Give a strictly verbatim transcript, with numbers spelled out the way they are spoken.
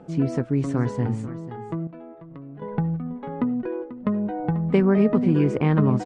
use of resources. They were able to use animals